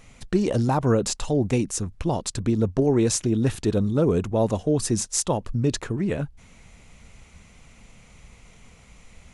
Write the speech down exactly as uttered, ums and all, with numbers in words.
B. Elaborate toll gates of plot to be laboriously lifted and lowered while the horses stop mid-career.